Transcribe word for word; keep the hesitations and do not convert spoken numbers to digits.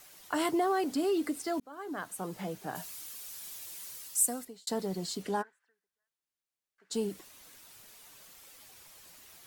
I had no idea you could still buy maps on paper. Sophie shuddered as she glanced through the jeep.